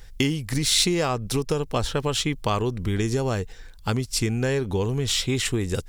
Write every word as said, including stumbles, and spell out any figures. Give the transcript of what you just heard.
এই গ্রীষ্মে আর্দ্রতার পাশাপাশি পারদ বেড়ে যাওয়ায় আমি চেন্নাইয়ের গরমে শেষ হয়ে যাচ্ছি।